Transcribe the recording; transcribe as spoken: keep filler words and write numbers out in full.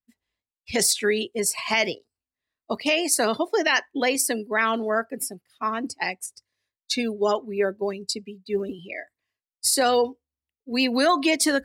history is heading. Okay, so hopefully that lays some groundwork and some context to what we are going to be doing here. So we will get to the